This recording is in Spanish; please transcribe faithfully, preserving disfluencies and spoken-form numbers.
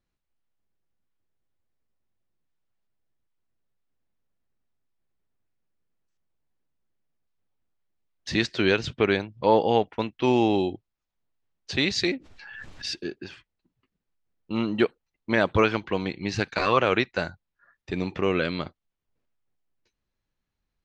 Sí, estuviera súper bien. O, o pon tu... Sí, sí. Es- es- mm, yo, mira, por ejemplo, mi, mi secadora ahorita tiene un problema.